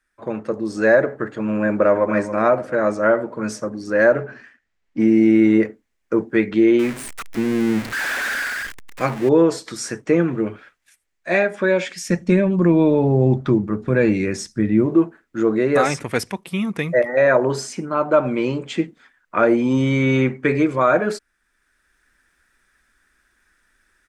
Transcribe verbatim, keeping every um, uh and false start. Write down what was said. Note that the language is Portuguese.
conta do zero, porque eu não lembrava mais nada, foi azar, vou começar do zero. E eu peguei em agosto, setembro, é, foi acho que setembro ou outubro, por aí, esse período. Joguei Ah, assim, então faz pouquinho tempo. é, alucinadamente, aí peguei vários,